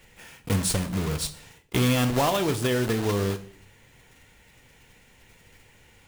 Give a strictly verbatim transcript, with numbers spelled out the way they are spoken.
in Saint Louis. And while I was there, they were